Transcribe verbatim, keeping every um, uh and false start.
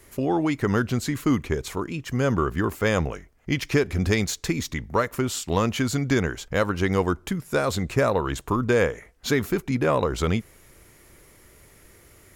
four-week emergency food kits for each member of your family. Each kit contains tasty breakfasts, lunches, and dinners, averaging over two thousand calories per day. Save fifty dollars on each.